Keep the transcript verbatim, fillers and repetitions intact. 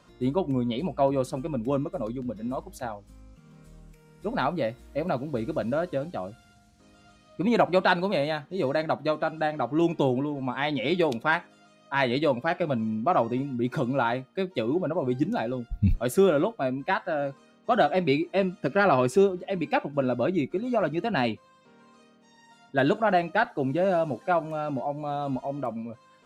thì có một người nhảy một câu vô xong cái mình quên mất cái nội dung mình định nói khúc sau. Lúc nào cũng vậy, em lúc nào cũng bị cái bệnh đó hết trơn trời. Giống như đọc giao tranh cũng vậy nha, ví dụ đang đọc giao tranh đang đọc luôn tuồng luôn mà ai nhảy vô một phát, ai nhảy vô một phát cái mình bắt đầu thì bị khựng lại, cái chữ của mình nó bắt đầu bị dính lại luôn. Hồi xưa là lúc mà em cắt có đợt em bị em thực ra là hồi xưa em bị cắt một mình là bởi vì cái lý do là như thế này, là lúc đó đang cắt cùng với một cái ông một ông một ông đồng